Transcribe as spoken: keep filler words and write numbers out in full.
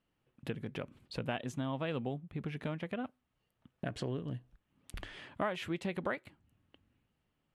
did a good job. So that is now available. People should go and check it out. Absolutely. All right, should we take a break?